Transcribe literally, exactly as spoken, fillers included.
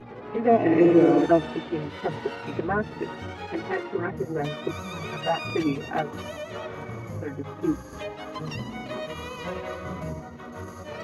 Today, Israel thus became subject to Damascus and had to recognize the king of that city as their dispute.